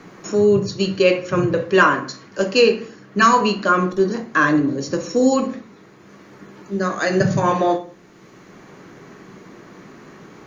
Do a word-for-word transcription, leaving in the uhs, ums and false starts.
foods we get from the plant. Okay, now we come to the animals. The food now in the form of